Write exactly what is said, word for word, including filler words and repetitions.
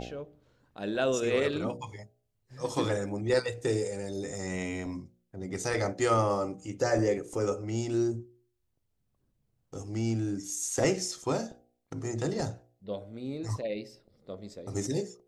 yo, al lado sí, de bueno, él. Pero ojo que, ojo que en el Mundial este, en el, eh, en el que sale campeón Italia, que fue dos mil, dos mil seis, ¿fue? ¿Campeón Italia? dos mil seis. No. ¿dos mil seis? ¿dos mil seis?